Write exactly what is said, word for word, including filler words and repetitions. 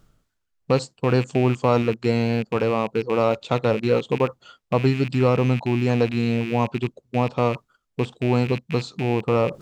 बस थोड़े फूल फाल लग गए हैं, थोड़े वहां पे थोड़ा अच्छा कर दिया उसको, बट अभी भी दीवारों में गोलियां लगी हैं। वहां पे जो कुआं था, उस कुएं को बस वो थोड़ा